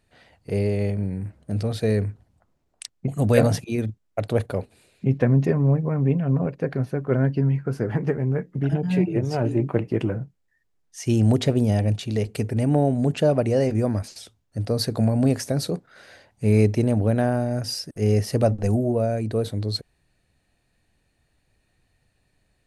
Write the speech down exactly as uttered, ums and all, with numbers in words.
Em, entonces, Y, uno puede tam- conseguir harto pescado. y también tiene muy buen vino, ¿no? Ahorita que me estoy acordando, aquí en México se vende, vende vino Ah, chileno así en sí. cualquier lado. Sí, mucha viña acá en Chile. Es que tenemos mucha variedad de biomas. Entonces, como es muy extenso, eh, tiene buenas eh, cepas de uva y todo eso. Entonces,